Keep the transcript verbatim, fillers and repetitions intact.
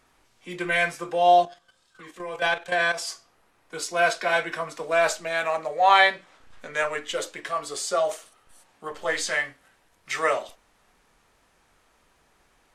He demands the ball. We throw that pass. This last guy becomes the last man on the line, and then it just becomes a self-replacing drill.